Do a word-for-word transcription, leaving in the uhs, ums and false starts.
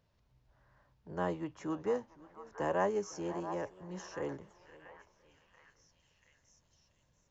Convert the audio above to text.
на ютубе вторая серия мишель